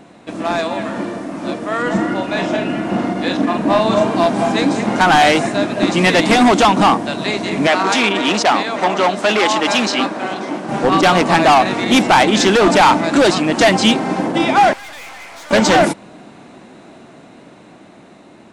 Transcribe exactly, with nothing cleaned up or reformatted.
Fly over. The first formation is composed of six. 看来今天的天候状况应该不至于影响空中分列式的进行。我们将可以看到一百一十六架各型的战机，分成。